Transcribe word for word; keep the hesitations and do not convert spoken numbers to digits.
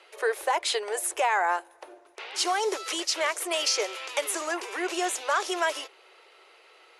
Perfection Mascara. Join the Beach Max Nation and salute Rubio's Mahi Mahi